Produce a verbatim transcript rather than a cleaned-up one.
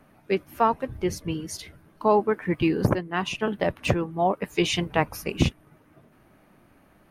With Fouquet dismissed, Courbet reduced the national debt through more efficient taxation.